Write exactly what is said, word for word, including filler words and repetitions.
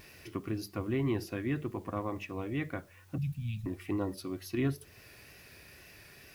Предоставление Совету по правам человека адекватных финансовых средств